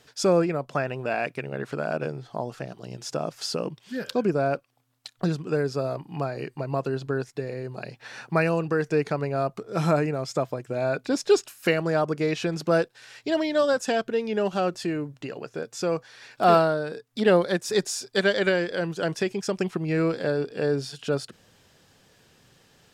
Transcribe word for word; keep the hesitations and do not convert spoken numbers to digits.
So, you know, planning that, getting ready for that and all the family and stuff. So yeah. It'll be that. There's, there's uh, my my mother's birthday, my my own birthday coming up, uh, you know, stuff like that. Just just family obligations. But, you know, when you know that's happening, you know how to deal with it. So, uh, yeah. you know, it's it's it, it, it, I'm I'm taking something from you as, as just